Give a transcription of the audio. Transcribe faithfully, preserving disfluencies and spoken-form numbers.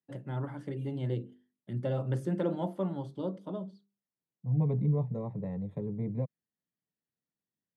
إحنا هنروح آخر الدنيا ليه؟ أنت لو بس أنت لو موفّر مواصلات خلاص. هم بادئين واحدة واحدة يعني خلي بيبدأوا.